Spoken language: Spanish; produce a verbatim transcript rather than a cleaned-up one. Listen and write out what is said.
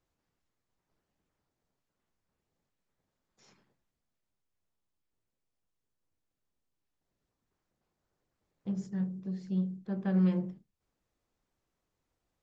Exacto, sí, totalmente.